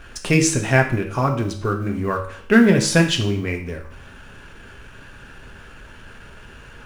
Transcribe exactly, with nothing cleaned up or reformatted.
It's a case that happened at Ogdensburg, New York, during an ascension we made there.